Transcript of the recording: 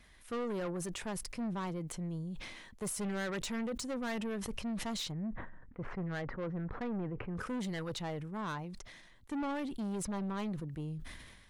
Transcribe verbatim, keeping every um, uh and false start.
Folio was a trust confided to me. The sooner I returned it to the writer of the confession, the sooner I told him plainly the conclusion at which I had arrived, the more at ease my mind would be.